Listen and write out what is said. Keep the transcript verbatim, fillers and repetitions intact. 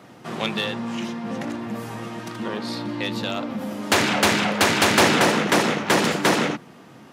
One dead. First headshot.